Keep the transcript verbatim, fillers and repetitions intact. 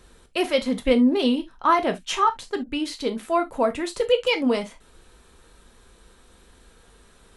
If it had been me, I'd have chopped the beast in four quarters to begin with.